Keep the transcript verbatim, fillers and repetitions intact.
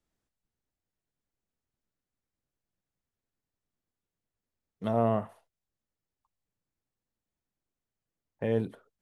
اه. حلو.